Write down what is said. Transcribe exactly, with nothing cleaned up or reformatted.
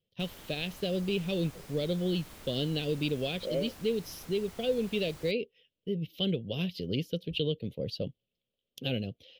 how fast that would be, how incredibly fun that would be to watch. At least they would, they would probably wouldn't be that great. They'd be fun to watch. At least that's what you're looking for. So I don't know.